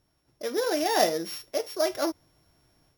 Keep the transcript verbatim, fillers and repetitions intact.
It really is. It's like a